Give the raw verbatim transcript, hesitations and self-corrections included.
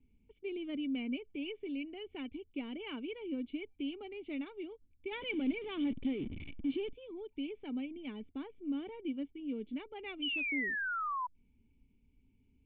Delivery મેને તે cylinder સાથે ક્યારે આવી રહ્યો છે તે મને જણાવ્યું ત્યારે મને રાહત થઈ, જેથી હું તે સમયની આસપાસ મારા દિવસની યોજના બનાવી શકું.